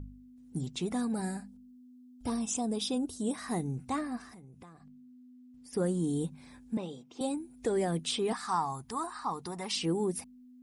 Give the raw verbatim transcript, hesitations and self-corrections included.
你知道吗？大象的身体很大很大，所以每天都要吃好多好多的食物才